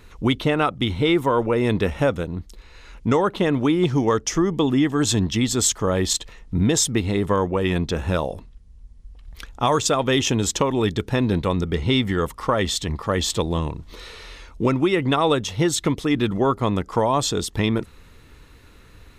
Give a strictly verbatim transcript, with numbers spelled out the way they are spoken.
We cannot behave our way into heaven, nor can we who are true believers in Jesus Christ misbehave our way into hell. Our salvation is totally dependent on the behavior of Christ and Christ alone. When we acknowledge His completed work on the cross as payment